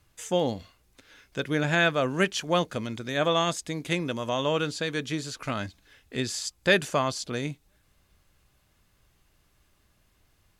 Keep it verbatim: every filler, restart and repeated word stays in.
Four, that we'll have a rich welcome into the everlasting kingdom of our Lord and Saviour Jesus Christ, is steadfastly